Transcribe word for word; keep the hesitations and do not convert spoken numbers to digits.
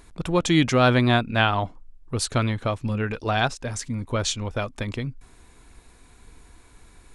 "But what are you driving at now?" Raskolnikov muttered at last, asking the question without thinking.